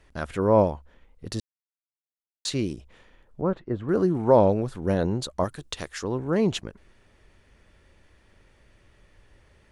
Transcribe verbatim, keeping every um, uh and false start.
After all, it is to see what is really wrong with Rennes' architectural arrangement.